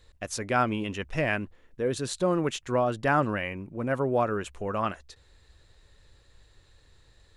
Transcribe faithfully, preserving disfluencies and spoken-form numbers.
At Sagami in Japan, there is a stone which draws down rain whenever water is poured on it.